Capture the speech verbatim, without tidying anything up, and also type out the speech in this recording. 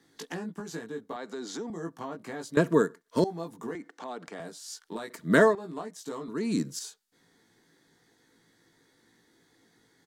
and presented by the Zoomer Podcast Network, home of great podcasts like Marilyn Lightstone Reads.